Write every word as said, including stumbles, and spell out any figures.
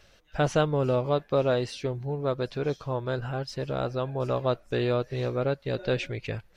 پس از ملاقات با رئیس جمهور و به طور کامل هرچه را از آن ملاقات به یاد میآورد یادداشت میکرد.